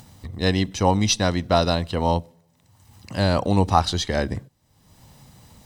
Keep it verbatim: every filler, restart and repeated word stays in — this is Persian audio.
یعنی شما میشنوید بعدن که ما اونو پخشش کردیم.